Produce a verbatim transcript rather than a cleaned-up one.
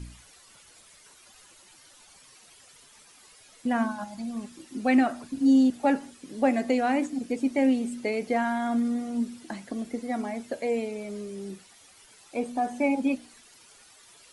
Claro. Bueno, y cuál, bueno, te iba a decir que si te viste ya, mm, ay, ¿cómo es que se llama esto? Em, esta serie.